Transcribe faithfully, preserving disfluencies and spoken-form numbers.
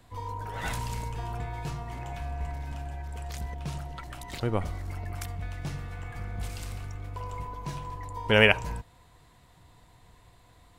Ahí va. Mira, mira.